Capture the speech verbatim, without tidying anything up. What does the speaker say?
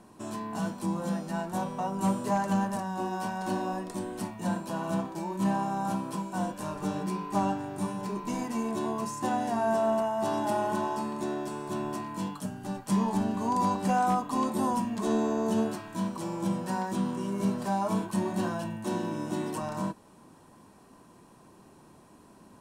Aku hanyalah pengap jalanan yang tak punya harta berlimpah untuk dirimu sayang. Tunggu kau, ku tunggu, ku nanti kau, ku nanti.